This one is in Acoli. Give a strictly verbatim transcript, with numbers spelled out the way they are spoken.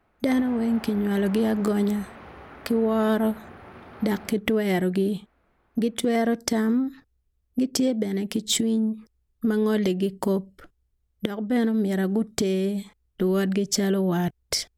Dano weng kinywalogi agonya ki woro dok ki twerogi gitwero tam gitye bene ki cwiny ma ngoligi kop dok bene omyero guter luwotgi calo wat.